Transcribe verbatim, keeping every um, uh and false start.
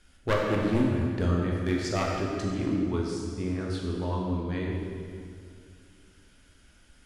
What would you have done if they socked it to you was the answer Longwoo made.